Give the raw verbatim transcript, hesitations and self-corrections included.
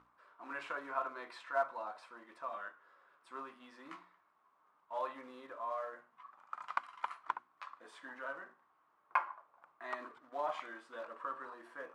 I'm going to show you how to make strap locks for your guitar. It's really easy. All you need are a screwdriver and washers that appropriately fit